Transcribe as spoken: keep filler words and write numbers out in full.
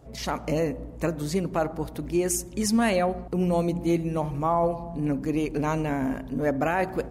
É, traduzindo para o português, Ismael. O nome dele normal no, lá na, no hebraico